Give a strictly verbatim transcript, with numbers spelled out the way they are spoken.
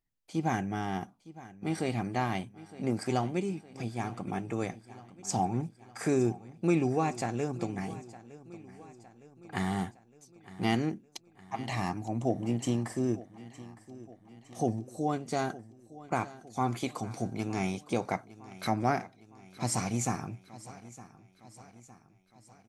ที่ผ่านมาไม่เคยทำได้หนึ่งคือเราไม่ได้พยายามกับมันด้วยอะสองคือไม่รู้ว่าจะเริ่มตรงไหนอ่างั้นคำถามของผมจริงๆคือผมควรจะปรับความคิดของผมยังไงเกี่ยวกับคำว่าภาษาที่สาม